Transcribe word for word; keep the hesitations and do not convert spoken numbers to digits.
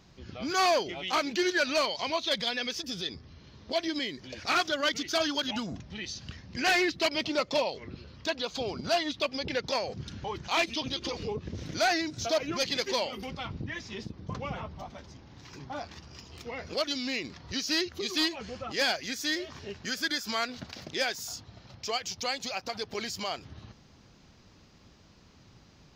No, giving I'm giving you a law. I'm also a Ghanaian, I'm a citizen. What do you mean? Please. I have the right please. to tell you what you do. Please. Let him stop making a call. Take your phone. Let him stop making a call. Oh, I took the call. Let him stop making a call. This is what property. What do you mean? You see? You see? Yeah, you see? You see this man? Yes. Try to trying to attack the policeman.